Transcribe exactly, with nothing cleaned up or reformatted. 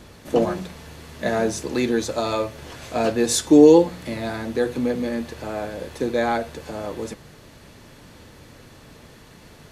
formed as leaders of uh, this school, and their commitment uh, to that uh, was